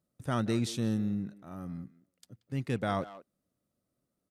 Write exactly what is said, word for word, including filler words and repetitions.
foundation, um, think about